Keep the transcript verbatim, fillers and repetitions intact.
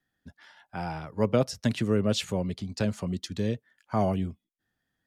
Uh, Robert, thank you very much for making time for me today. How are you?